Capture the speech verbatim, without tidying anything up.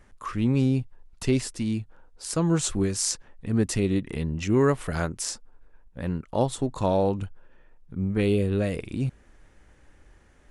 creamy, tasty, summer Swiss imitated in Jura, France, and also called Baileys.